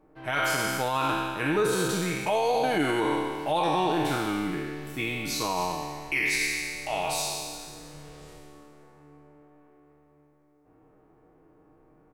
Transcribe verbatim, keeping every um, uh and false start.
Have some fun and listen to the all-new Audible Interlude theme song. It's awesome.